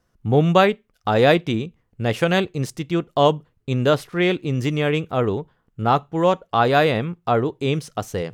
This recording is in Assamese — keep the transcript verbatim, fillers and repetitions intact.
মুম্বাইত IIT, national institute of industrial engineering আৰু নাগপুৰত আই.আই.এম আৰু এইমছ আছে।